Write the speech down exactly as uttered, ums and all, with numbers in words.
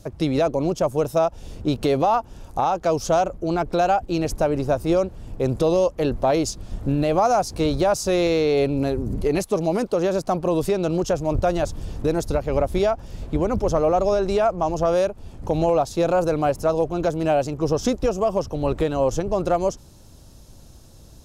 actividad con mucha fuerza y que va a causar una clara inestabilización en todo el país. Nevadas que ya se, en, en estos momentos ya se están produciendo en muchas montañas de nuestra geografía y bueno, pues a lo largo del día vamos a ver cómo las sierras del Maestrazgo, Cuencas Mineras, incluso sitios bajos como el que nos encontramos,